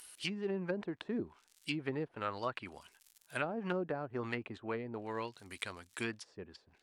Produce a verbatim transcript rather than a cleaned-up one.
He's an inventor too, even if an unlucky one, and I've no doubt he'll make his way in the world and become a good citizen.